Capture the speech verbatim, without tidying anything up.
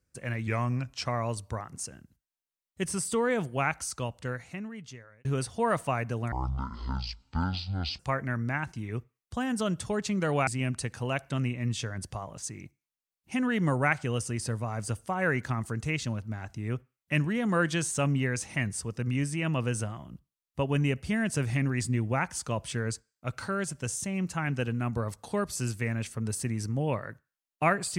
and a young Charles Bronson. It's the story of wax sculptor Henry Jarrett, who is horrified to learn that his business partner Matthew plans on torching their wax museum to collect on the insurance policy. Henry miraculously survives a fiery confrontation with Matthew and reemerges some years hence with a museum of his own. But when the appearance of Henry's new wax sculptures occurs at the same time that a number of corpses vanish from the city's morgue, art